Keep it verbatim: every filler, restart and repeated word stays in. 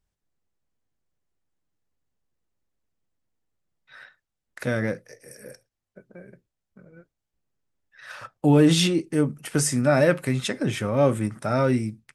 Cara, hoje eu, tipo assim, na época a gente era jovem e tal, e